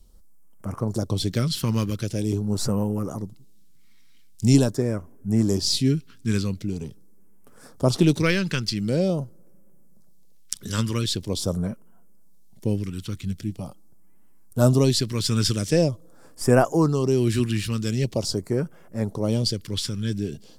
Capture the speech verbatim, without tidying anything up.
Par contre, la conséquence, fama bakat alayhim as-sama wal ard. Ni la terre, ni les cieux ne les ont pleurés. Parce que le croyant, quand il meurt, l'endroit où il se prosternait, pauvre de toi qui ne prie pas, l'endroit où il se prosternait sur la terre sera honoré au jour du jugement dernier parce qu'un croyant s'est prosterné de,